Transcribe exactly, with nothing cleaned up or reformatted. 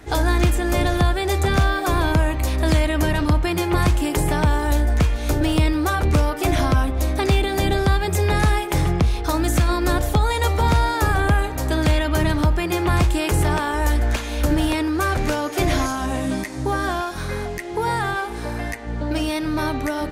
All I need's a little love in the dark, a little, but I'm hoping it might kickstart me and my broken heart. I need a little loving tonight. Hold me so I'm not falling apart. The little, but I'm hoping it might kickstart me and my broken heart. Whoa, whoa, me and my broken